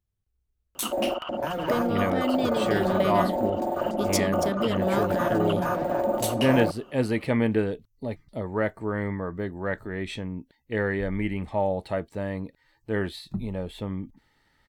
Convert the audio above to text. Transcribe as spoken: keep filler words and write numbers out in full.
you know, shares the gospel and, and it's really cool. Then as as they come into like a rec room or a big recreation area, meeting hall type thing, there's, you know, some